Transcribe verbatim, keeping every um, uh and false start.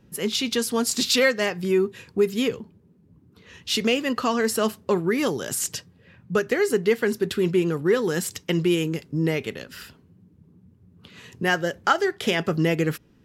and she just wants to share that view with you. She may even call herself a realist, but there's a difference between being a realist and being negative. Now, the other camp of negative